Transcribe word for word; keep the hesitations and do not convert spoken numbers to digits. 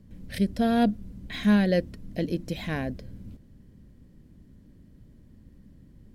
خطاب حالة الاتحاد.